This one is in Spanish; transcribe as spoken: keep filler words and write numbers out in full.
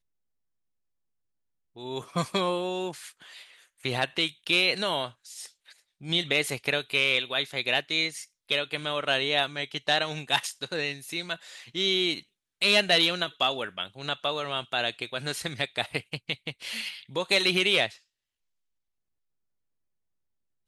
Uf, fíjate que no, s- mil veces creo que el wifi gratis, creo que me ahorraría, me quitara un gasto de encima y ella andaría una power bank, una power bank para que cuando se me acabe. ¿Vos qué elegirías?